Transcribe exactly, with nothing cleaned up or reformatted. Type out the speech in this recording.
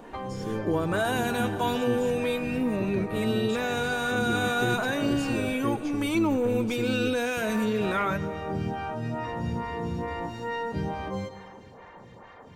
وما نقموا منهم إلا أن يؤمنوا بالله العظيم